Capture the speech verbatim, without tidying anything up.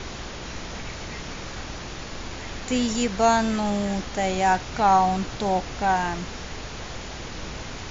Ты ебанутая аккаунт okko